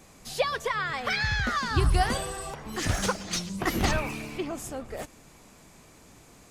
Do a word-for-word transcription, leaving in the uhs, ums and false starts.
Showtime! Ah! You good? I don't feel so good.